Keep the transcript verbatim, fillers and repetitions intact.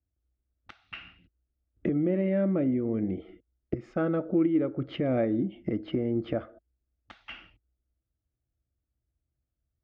Emmere y'amayuuni esaana kuliira ku caayi ekyenkya.